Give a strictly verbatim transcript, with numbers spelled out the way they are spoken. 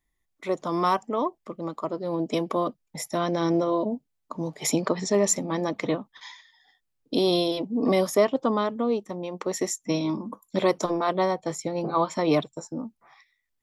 retomarlo, porque me acuerdo que en un tiempo estaba nadando como que cinco veces a la semana, creo. Y me gustaría retomarlo y también pues este, retomar la natación en aguas abiertas, ¿no?